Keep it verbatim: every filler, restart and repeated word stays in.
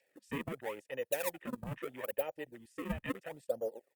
Save my voice, and if that'll become a mantra you have adopted, where you say that every time you stumble,